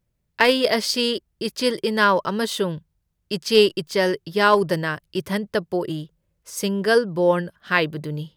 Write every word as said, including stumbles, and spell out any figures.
ꯑꯩ ꯑꯁꯤ ꯏꯆꯤꯜ ꯏꯅꯥꯎ ꯑꯃꯁꯨꯡ ꯏꯆꯦ ꯏꯆꯜ ꯌꯥꯎꯗꯅ ꯏꯊꯟꯇ ꯄꯣꯛꯏ, ꯁꯤꯡꯒꯜ ꯕꯣꯔꯟ ꯍꯥꯏꯕꯗꯨꯅꯤ꯫